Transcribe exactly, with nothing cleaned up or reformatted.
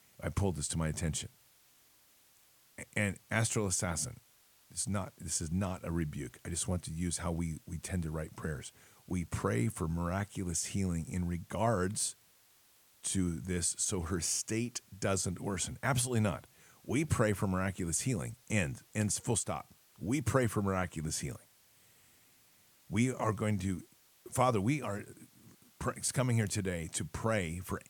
I pulled this to my attention. And Astral Assassin, it's not, this is not a rebuke. I just want to use how we, we tend to write prayers. We pray for miraculous healing in regards to this so her state doesn't worsen. Absolutely not. We pray for miraculous healing. End. Ends. Full stop. We pray for miraculous healing. We are going to, Father, we are coming here today to pray for